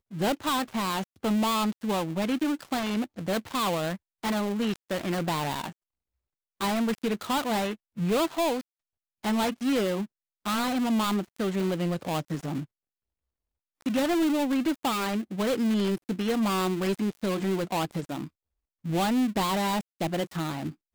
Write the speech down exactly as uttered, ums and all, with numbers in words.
the podcast for moms who are ready to reclaim their power and unleash their inner badass. I am Rashida Cartwright, your host, and like you, I am a mom of children living with autism. Together we will redefine what it means to be a mom raising children with autism, one badass step at a time.